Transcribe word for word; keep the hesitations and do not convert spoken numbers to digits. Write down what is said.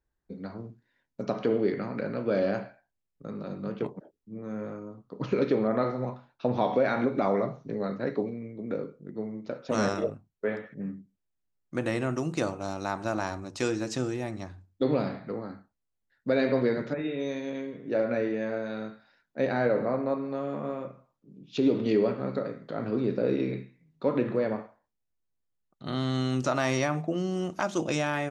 nó không, nó tập trung việc đó để nó về á. Nên là nói chung cũng, ờ, cũng nói chung là nó không, không hợp với anh lúc đầu lắm, nhưng mà thấy cũng cũng được, cũng chắc sau này Mà quen. Ừ. bên đấy nó đúng kiểu là làm ra làm, là chơi ra chơi ấy anh nhỉ. Đúng rồi, đúng rồi. Bên em công việc em thấy giờ này ờ, a i rồi nó nó nó sử dụng nhiều á, nó có, có ảnh hưởng gì tới coding của em không? Ừm, dạo này em cũng áp dụng a i